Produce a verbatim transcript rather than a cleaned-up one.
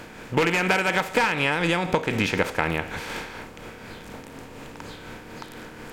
Volevi andare da Kafkania? Vediamo un po' che dice Kafkania.